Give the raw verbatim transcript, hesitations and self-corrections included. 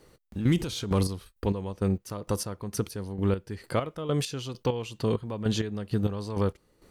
Mi też się bardzo podoba ten, ta cała koncepcja w ogóle tych kart, ale myślę, że to, że to chyba będzie jednak jednorazowe.